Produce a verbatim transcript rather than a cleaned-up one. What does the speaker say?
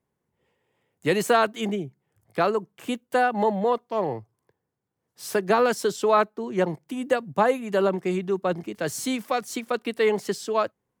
Jadi saat ini, kalau kita memotong segala sesuatu yang tidak baik di dalam kehidupan kita, sifat-sifat kita yang sesuatu